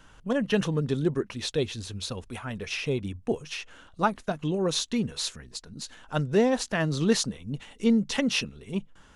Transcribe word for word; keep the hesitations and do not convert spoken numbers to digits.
When a gentleman deliberately stations himself behind a shady bush, like that Laurustinus, for instance, and there stands listening, intentionally,